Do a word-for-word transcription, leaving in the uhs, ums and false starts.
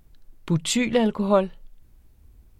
butylalkohol,